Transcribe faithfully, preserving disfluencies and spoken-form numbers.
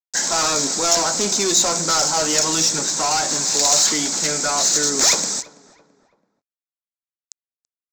Um, well, I think he was talking about how the evolution of thought and philosophy came about through